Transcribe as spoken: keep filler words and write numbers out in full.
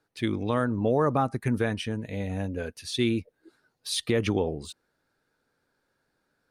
to learn more about the convention and uh, to see schedules.